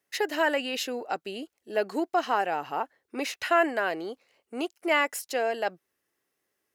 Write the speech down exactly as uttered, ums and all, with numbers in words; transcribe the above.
औषधालयेषु अपि लघूपहाराः, मिष्टान्नानि, निक् न्याक्स् च लभ्यन्ते।